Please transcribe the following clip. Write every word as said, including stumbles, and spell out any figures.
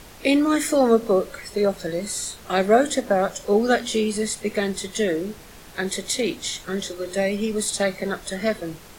In my former book, Theophilus, I wrote about all that Jesus began to do and to teach until the day he was taken up to heaven.